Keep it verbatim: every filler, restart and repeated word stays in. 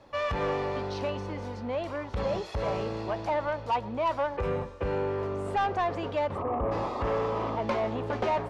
He chases his neighbors, they say whatever, like never. Sometimes he gets there, and then he forgets